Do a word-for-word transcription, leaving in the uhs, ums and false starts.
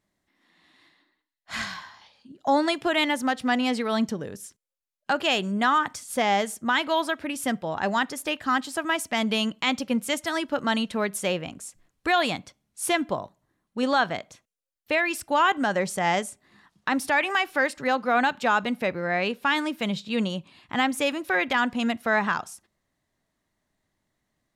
Only put in as much money as you're willing to lose. Okay, Not says, my goals are pretty simple. I want to stay conscious of my spending and to consistently put money towards savings. Brilliant. Simple. We love it. Fairy Squad Mother says, I'm starting my first real grown-up job in February, finally finished uni, and I'm saving for a down payment for a house.